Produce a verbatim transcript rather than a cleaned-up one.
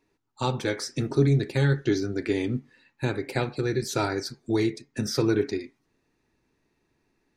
Objects, including the characters in the game, have a calculated size, weight, and solidity.